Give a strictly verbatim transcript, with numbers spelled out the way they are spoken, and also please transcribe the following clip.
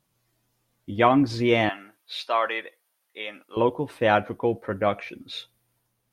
Yang Xian started in local theatrical productions.